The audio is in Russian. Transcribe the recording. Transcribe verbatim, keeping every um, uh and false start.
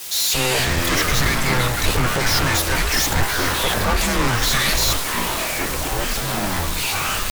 С точки зрения большой исторической, возможно, взять